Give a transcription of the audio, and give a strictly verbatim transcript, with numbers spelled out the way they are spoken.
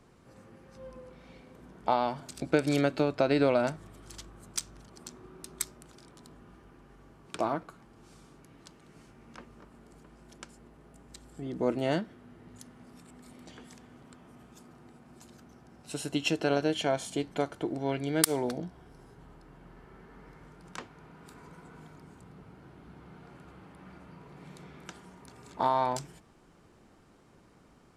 A upevníme to tady dole. Tak. Výborně. Co se týče této části, tak to uvolníme dolů. A